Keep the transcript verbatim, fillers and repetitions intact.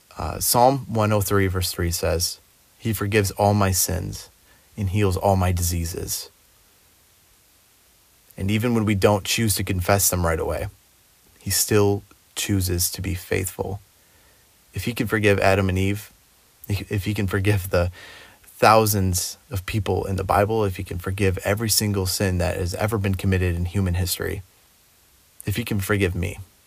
Uh, Psalm one oh three verse three says, He forgives all my sins and heals all my diseases. And even when we don't choose to confess them right away, he still chooses to be faithful. If he can forgive Adam and Eve, if he can forgive the thousands of people in the Bible, if he can forgive every single sin that has ever been committed in human history, if he can forgive me,